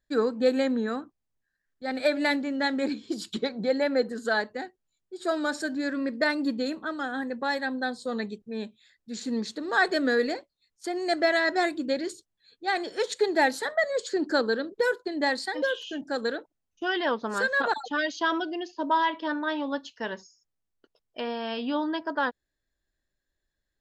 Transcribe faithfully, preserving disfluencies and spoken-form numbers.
gelemiyor. Yani evlendiğinden beri hiç gelemedi zaten. Hiç olmazsa diyorum ben gideyim ama hani bayramdan sonra gitmeyi düşünmüştüm. Madem öyle seninle beraber gideriz. Yani üç gün dersen ben üç gün kalırım. Dört gün dersen dört gün kalırım. Şöyle o zaman Sana bak. Çarşamba günü sabah erkenden yola çıkarız. Ee, yol ne kadar